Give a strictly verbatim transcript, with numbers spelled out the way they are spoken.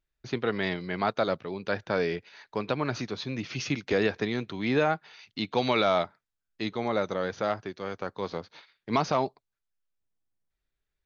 Siempre me, me mata la pregunta esta de, contame una situación difícil que hayas tenido en tu vida y cómo la, y cómo la atravesaste y todas estas cosas. Y más aún,